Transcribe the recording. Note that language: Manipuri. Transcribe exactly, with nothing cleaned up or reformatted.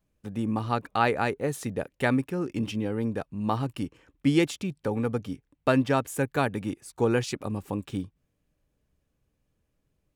ꯗꯤ ꯃꯍꯥꯛ ꯑꯥꯏ ꯑꯥꯏ ꯑꯦꯁ ꯁꯤꯗ ꯀꯦꯃꯤꯀꯦꯜ ꯏꯟꯖꯤꯅꯤꯌꯔꯤꯡꯗ ꯃꯍꯥꯛꯀꯤ ꯄꯤ ꯑꯩꯆ ꯗꯤ ꯇꯧꯅꯕꯒꯤ ꯄꯟꯖꯥꯕ ꯁꯔꯀꯥꯔꯗꯒꯤ ꯁ꯭ꯀꯣꯂꯔꯁꯤꯞ ꯑꯃ ꯐꯪꯈꯤ꯫